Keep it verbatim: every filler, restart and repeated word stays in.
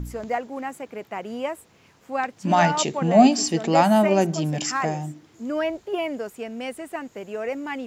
Мальчик мой, Светлана Владимирская.